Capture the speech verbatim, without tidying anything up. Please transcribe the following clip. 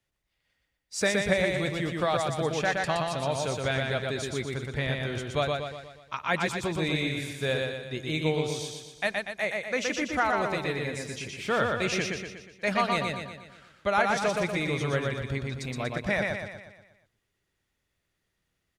Same page with you across the board. Shaq Thompson also banged up this week for the Panthers, but I just believe that the Eagles, and, and, and they should be proud of what they did against the Chiefs. Sure, they should. They hung in. But I just don't think the Eagles are ready to compete with a team like the Panthers.